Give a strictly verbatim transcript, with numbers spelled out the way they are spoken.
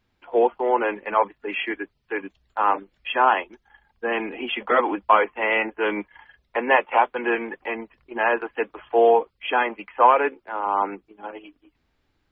Hawthorn and, and obviously suited, suited um, Shane, then he should grab it with both hands, and and that's happened. And, and you know, as I said before, Shane's excited. Um, you know, he,